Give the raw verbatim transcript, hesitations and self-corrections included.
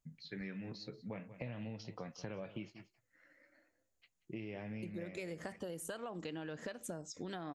soy medio músico, bueno, era músico, antes era bajista. Y a mí ¿Y me... pero que dejaste de serlo aunque no lo ejerzas? Uno